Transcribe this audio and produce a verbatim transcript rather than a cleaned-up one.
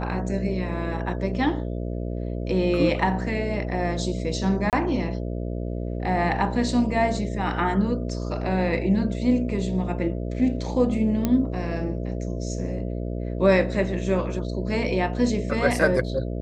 atterri à, à Pékin. Et Cool. après, euh, j'ai fait Shanghai. Euh, après Shanghai, j'ai fait un, un autre, euh, une autre ville que je me rappelle plus trop du nom. Euh, attends, c'est... Ouais, bref, je, je retrouverai. Et après, j'ai Ah bah fait ça, euh, t'as